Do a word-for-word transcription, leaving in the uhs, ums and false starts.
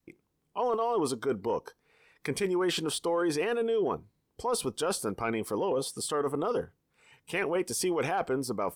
All in all, it was a good book. Continuation of stories and a new one. Plus, with Justin pining for Lois, the start of another. Can't wait to see what happens about